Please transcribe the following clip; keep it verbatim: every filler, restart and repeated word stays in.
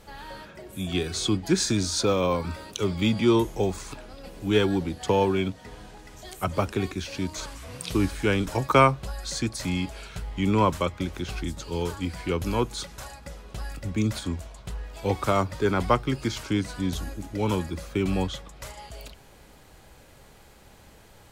Yes, so this is um, a video of where we'll be touring Abakaliki Street. So if you're in Awka City, you know Abakaliki Street, or if you have not been to Awka, then Abakaliki Street is one of the famous